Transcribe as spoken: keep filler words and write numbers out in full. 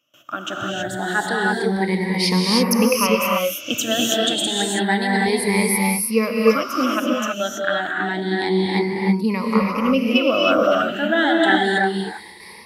entrepreneurs will have to look and put it in the show notes because it's really interesting when you're running a business, you're constantly having to look at money and, and, and you know, are we going to make payroll? Are we going to make a rent? Are we